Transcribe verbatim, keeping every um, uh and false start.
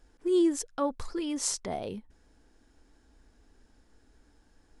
Please, oh please stay.